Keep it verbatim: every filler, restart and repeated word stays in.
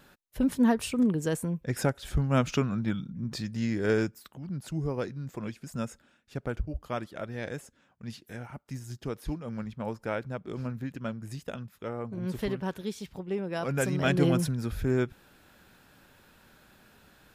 Fünfeinhalb Stunden gesessen. Exakt, fünfeinhalb Stunden. Und die, die, die äh, guten ZuhörerInnen von euch wissen das, ich habe halt hochgradig A D H S und ich äh, habe diese Situation irgendwann nicht mehr ausgehalten, habe irgendwann wild in meinem Gesicht anfragen. Mhm, Philipp hat richtig Probleme gehabt. Und dann die meinte irgendwann zu mir so, Philipp,